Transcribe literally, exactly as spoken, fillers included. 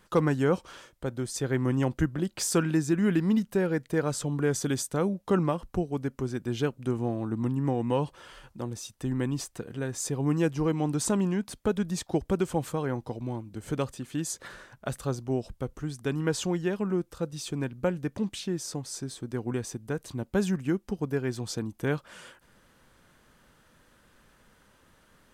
Comme ailleurs, pas de cérémonie en public, seuls les élus et les militaires étaient rassemblés à Sélestat ou Colmar pour déposer des gerbes devant le monument aux morts. Dans la cité humaniste, la cérémonie a duré moins de cinq minutes, pas de discours, pas de fanfare et encore moins de feux d'artifice. À Strasbourg, pas plus d'animation hier, le traditionnel bal des pompiers censé se dérouler à cette date n'a pas eu lieu pour des raisons sanitaires.